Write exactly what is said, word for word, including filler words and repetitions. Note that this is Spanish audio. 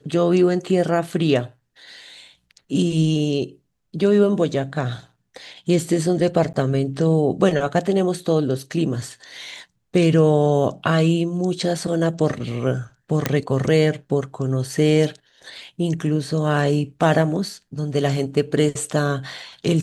Yo vivo en tierra fría y yo vivo en Boyacá. Y este es un departamento, bueno, acá tenemos todos los climas, pero hay mucha zona por, por recorrer, por conocer. Incluso hay páramos donde la gente presta el